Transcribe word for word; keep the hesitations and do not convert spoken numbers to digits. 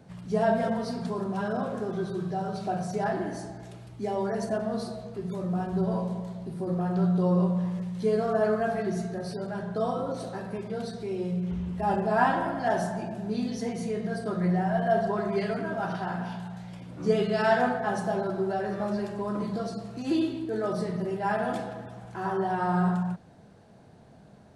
Ya habíamos informado los resultados parciales y ahora estamos informando, informando todo. Quiero dar una felicitación a todos aquellos que cargaron las mil seiscientas toneladas, las volvieron a bajar, llegaron hasta los lugares más recónditos y los entregaron a la